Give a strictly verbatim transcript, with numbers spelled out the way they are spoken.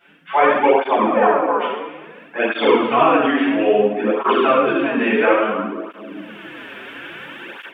try to focus on the moral first. And so it's not unusual in the first seven to ten days after